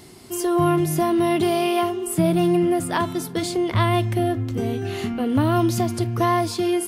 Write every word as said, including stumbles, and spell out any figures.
It's a warm summer day, I'm sitting in this office wishing I could play. My mom starts to cry, she's